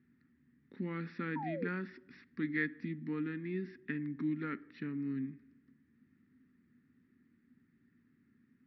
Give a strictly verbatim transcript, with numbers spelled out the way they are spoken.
Quesadillas, Spaghetti Bolognese and Gulab Jamun.